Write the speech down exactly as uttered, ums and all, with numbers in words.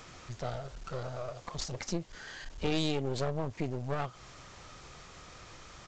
constructive et nous avons pu voir